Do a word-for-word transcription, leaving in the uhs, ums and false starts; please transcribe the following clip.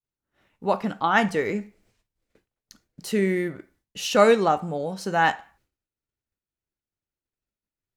What can I do to show love more so that